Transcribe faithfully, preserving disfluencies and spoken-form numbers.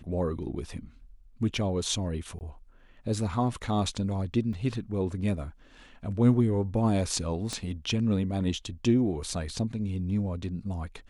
Warrigal with him, which I was sorry for, as the half-caste and I didn't hit it well together, and when we were by ourselves he generally managed to do or say something he knew I didn't like,